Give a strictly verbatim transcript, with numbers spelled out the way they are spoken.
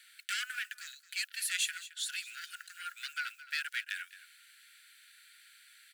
టోర్నమెంట్కు కీర్తిశేషులు శ్రీ మోహన్ కుమార్ మంగళం పేరు పెట్టారు.